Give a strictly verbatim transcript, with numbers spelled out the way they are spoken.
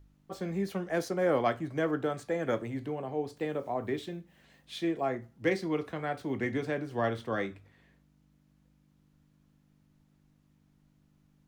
And he's from S N L. Like he's never done stand up, and he's doing a whole stand up audition shit. Like basically, what it's coming out to, they just had this writer strike.